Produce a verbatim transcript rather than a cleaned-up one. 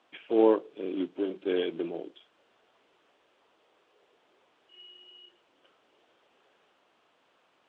before uh, you print the, the mold.